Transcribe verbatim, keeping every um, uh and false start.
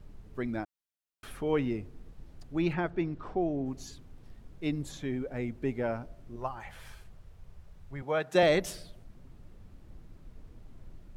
bring that for you. We have been called into a bigger life. We were dead.